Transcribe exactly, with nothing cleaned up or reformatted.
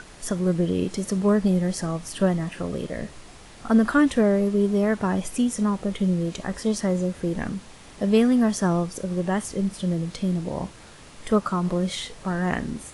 of liberty to subordinate ourselves to a natural leader. On the contrary, we thereby seize an opportunity to exercise our freedom, availing ourselves of the best instrument obtainable to accomplish our ends.